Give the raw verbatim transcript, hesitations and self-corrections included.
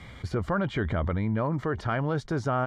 is a furniture company known for timeless design